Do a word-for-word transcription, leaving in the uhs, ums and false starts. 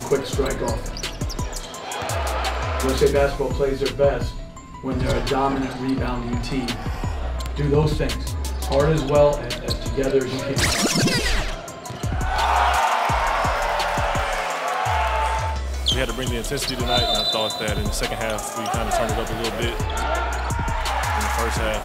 quick strike off. U S A Basketball plays their best when they're a dominant rebounding team. Do those things hard as well and as together as you can. We had to bring the intensity tonight, and I thought that in the second half we kind of turned it up a little bit in the first half.